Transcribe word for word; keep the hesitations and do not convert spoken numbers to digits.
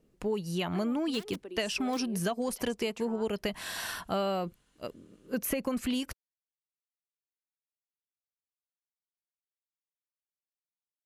по Ємену, які теж можуть загострити, як ви говорите, цей конфлікт.